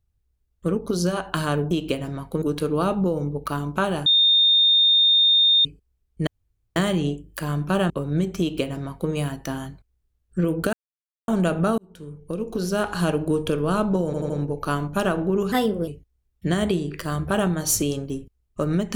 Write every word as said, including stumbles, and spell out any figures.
Orikuza aha rwigara kuruguuto rwa Bombo Kampala nari Kampala omu miti igana makumi ataano. Ruga roundabout orikuza aha ruguuto rwa Bombo Kampala Guru Highway nari Kampala Masindi omu miti